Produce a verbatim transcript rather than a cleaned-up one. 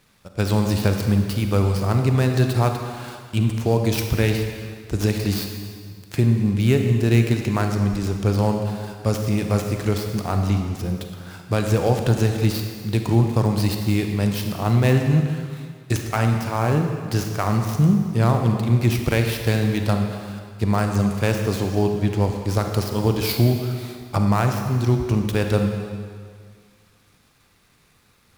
Person sich als Mentee bei uns angemeldet hat. Im Vorgespräch tatsächlich finden wir in der Regel gemeinsam mit dieser Person, was die, was die größten Anliegen sind. Weil sehr oft tatsächlich der Grund, warum sich die Menschen anmelden, ist ein Teil des Ganzen, ja, und im Gespräch stellen wir dann gemeinsam fest, also wo, wie du auch gesagt hast, wo der Schuh am meisten drückt und wer dann